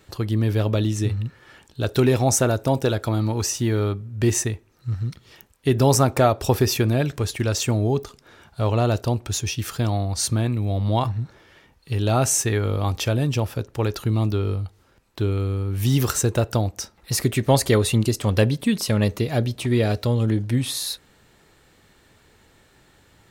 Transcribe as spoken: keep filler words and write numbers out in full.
entre guillemets, verbalisé. Mmh. La tolérance à l'attente, elle a quand même aussi euh, baissé. Mmh. Et dans un cas professionnel, postulation ou autre, alors là, l'attente peut se chiffrer en semaines ou en mois. Mmh. Et là, c'est euh, un challenge, en fait, pour l'être humain de, de vivre cette attente. Est-ce que tu penses qu'il y a aussi une question d'habitude, si on a été habitué à attendre le bus